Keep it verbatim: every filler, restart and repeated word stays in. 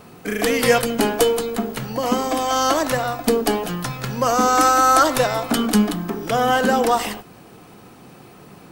Riyam mala mala mala واحد